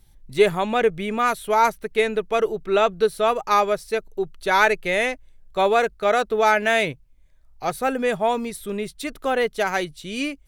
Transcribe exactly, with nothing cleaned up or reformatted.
जे हमर बीमा स्वास्थ्य केंद्र पर उपलब्ध सब आवश्यक उपचारकेँ कवर करत वा नहि। असलमे हम ई सुनिश्चित करय चाहैत छी।